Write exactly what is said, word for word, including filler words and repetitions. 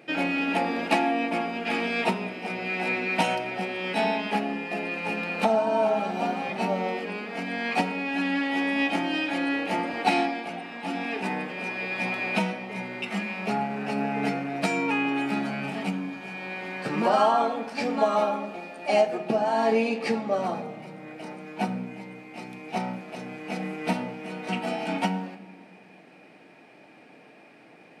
Come on, come on, everybody, come on.